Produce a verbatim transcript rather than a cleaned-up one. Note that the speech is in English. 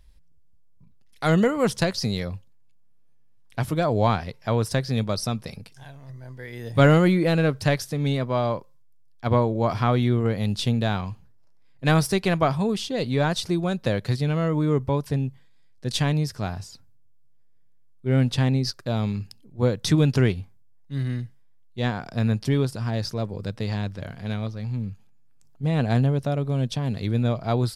I remember I was texting you. I forgot why. I was texting you about something. I don't remember either. But I remember you ended up texting me about about what how you were in Qingdao. And I was thinking about, oh, shit, you actually went there. Because you remember we were both in the Chinese class. We were in Chinese, um, we're two and three. Mm-hmm. Yeah, and then three was the highest level that they had there. And I was like, hmm, man, I never thought of going to China. Even though I was